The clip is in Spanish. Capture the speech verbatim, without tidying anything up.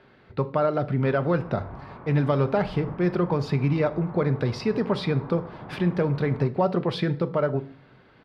para la primera vuelta. En el balotaje, Petro conseguiría un cuarenta y siete por ciento frente a un treinta y cuatro por ciento para